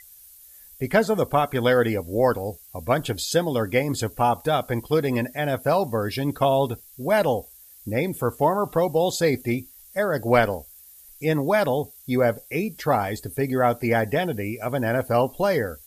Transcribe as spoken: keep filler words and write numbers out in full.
Because of the popularity of Wordle, a bunch of similar games have popped up, including an N F L version called Weddle, named for former Pro Bowl safety Eric Weddle. In Weddle, you have eight tries to figure out the identity of an N F L player.